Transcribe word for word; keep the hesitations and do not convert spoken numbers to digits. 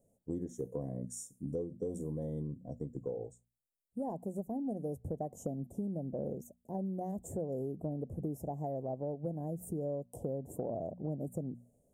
leadership ranks. Those, those remain, I think, the goals. Yeah, because if I'm one of those production team members, I'm naturally going to produce at a higher level when I feel cared for, when it's an